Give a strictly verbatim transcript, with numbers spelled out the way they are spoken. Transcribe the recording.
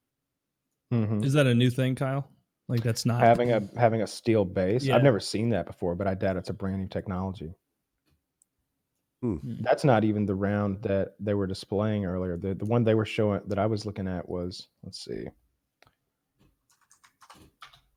Mm-hmm. Is that a new thing, Kyle? Like that's not having a having a steel base. Yeah. I've never seen that before, but I doubt it's a brand new technology. Hmm. That's not even the round that they were displaying earlier. The the one they were showing that I was looking at was, let's see.